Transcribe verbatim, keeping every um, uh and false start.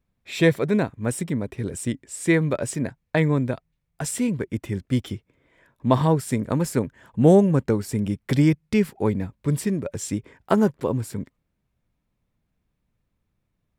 chef ꯑꯗꯨꯅ ꯃꯁꯤꯒꯤ ꯃꯊꯦꯜ ꯑꯁꯤ ꯁꯦꯝꯕ ꯑꯁꯤꯅ ꯑꯩꯉꯣꯟꯗ ꯑꯁꯦꯡꯕ ꯏꯊꯤꯜ ꯄꯤꯈꯤ; ꯃꯍꯥꯎꯁꯤꯡ ꯑꯃꯁꯨꯡ ꯃꯑꯣꯡ-ꯃꯇꯧꯁꯤꯡꯒꯤ ꯀ꯭ꯔꯤꯌꯦꯇꯤꯚ ꯑꯣꯏꯅ ꯄꯨꯟꯁꯤꯟꯕ ꯑꯁꯤ ꯑꯉꯛꯄ ꯑꯃꯁꯨꯡ